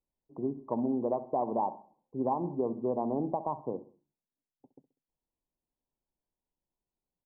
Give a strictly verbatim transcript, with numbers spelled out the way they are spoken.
Gris com un groc daurat, tirant lleugerament a cafè.